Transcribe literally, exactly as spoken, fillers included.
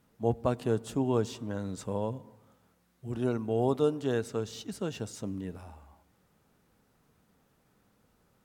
못 박혀 죽으시면서 우리를 모든 죄에서 씻으셨습니다.